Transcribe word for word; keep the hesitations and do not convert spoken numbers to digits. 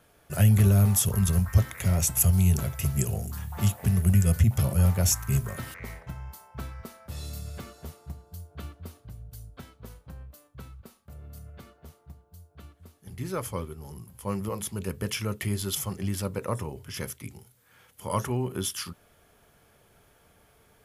Eingeladen zu unserem Podcast Familienaktivierung. Ich bin Rüdiger Pieper, euer Gastgeber. In dieser Folge nun wollen wir uns mit der Bachelor-Thesis von Elisabeth Otto beschäftigen. Frau Otto ist